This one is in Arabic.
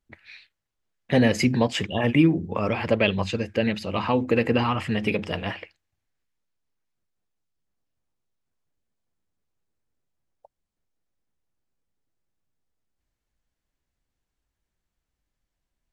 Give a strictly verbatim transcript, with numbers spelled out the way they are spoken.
انا هسيب ماتش الاهلي واروح اتابع الماتشات التانية بصراحة، وكده كده هعرف النتيجة بتاع الاهلي.